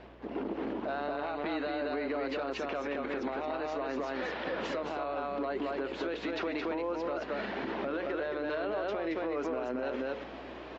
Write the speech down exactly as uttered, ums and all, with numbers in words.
I'm happy that we got a chance to come in because my harness lines somehow like they're supposed to be twenty-fours, but I look at them and they're not twenty-fours, man. They're,